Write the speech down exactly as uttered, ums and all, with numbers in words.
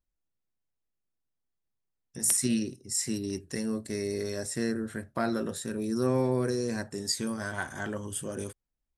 Sí, sí, tengo que hacer respaldo a los servidores, atención a, a los usuarios